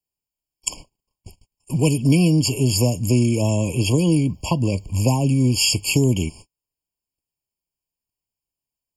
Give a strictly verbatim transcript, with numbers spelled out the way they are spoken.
what it means is that the uh, Israeli public values security.